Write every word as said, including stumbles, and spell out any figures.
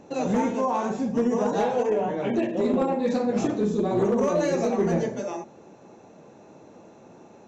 మీకు ఆ విషయం తెలియదా? అంటే తీర్మానం చేసిన విషయం తెలుసు.